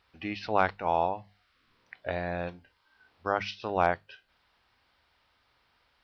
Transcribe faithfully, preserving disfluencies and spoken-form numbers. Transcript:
deselect all, and brush select